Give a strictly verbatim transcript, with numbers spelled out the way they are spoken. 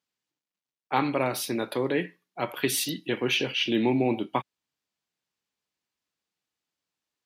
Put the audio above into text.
Ambra Senatore apprécie et recherche les moments de partage.